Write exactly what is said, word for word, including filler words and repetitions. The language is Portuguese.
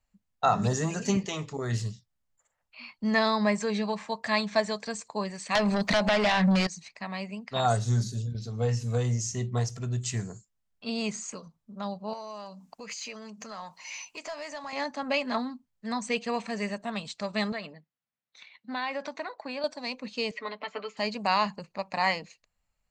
Ah, mas ainda tem tempo hoje. Não, mas hoje eu vou focar em fazer outras coisas, sabe? Eu vou trabalhar mesmo, ficar mais em Ah, casa. justo, justo. Vai, vai ser mais produtiva. Isso, não vou curtir muito, não. E talvez amanhã também não. Não sei o que eu vou fazer exatamente, tô vendo ainda. Mas eu tô tranquila também, porque semana passada eu saí de barco, eu fui pra praia,